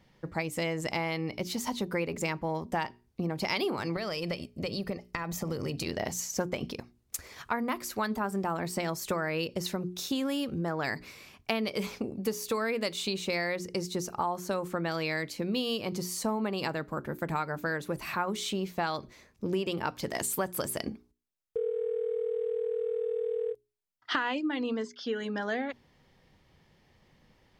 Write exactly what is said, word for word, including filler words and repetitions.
prices. And it's just such a great example that, you know, to anyone really, that, that you can absolutely do this. So thank you. Our next one thousand dollars sales story is from Keely Miller. And the story that she shares is just also familiar to me and to so many other portrait photographers with how she felt leading up to this. Let's listen. Hi, my name is Keely Miller.